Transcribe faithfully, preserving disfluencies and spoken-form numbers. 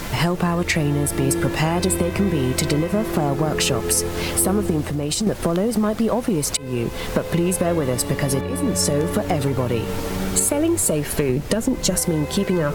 Help our trainers be as prepared as they can be to deliver fair workshops. Some of the information that follows might be obvious to you, but please bear with us because it isn't so for everybody. Selling safe food doesn't just mean keeping our